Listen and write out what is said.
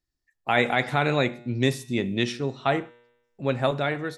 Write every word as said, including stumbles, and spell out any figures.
I I kind of like missed the initial hype when Helldivers